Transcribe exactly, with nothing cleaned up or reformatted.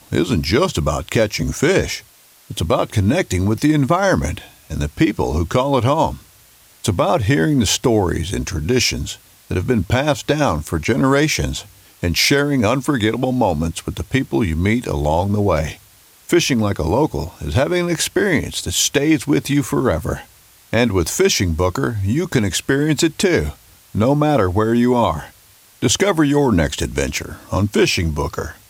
isn't just about catching fish. It's about connecting with the environment and the people who call it home. It's about hearing the stories and traditions that have been passed down for generations and sharing unforgettable moments with the people you meet along the way. Fishing like a local is having an experience that stays with you forever. And with Fishing Booker, you can experience it too, no matter where you are. Discover your next adventure on Fishing Booker.